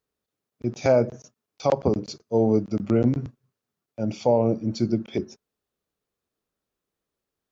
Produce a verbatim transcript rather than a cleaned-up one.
It had toppled over the brim and fallen into the pit.